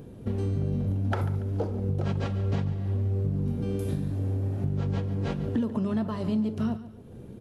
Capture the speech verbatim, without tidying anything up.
ලොකු නෝනා බය වෙන්න එපා.